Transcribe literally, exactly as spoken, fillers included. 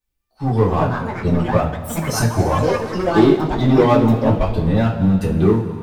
courera et non pas Sakura. Et il y aura donc en partenaire Nintendo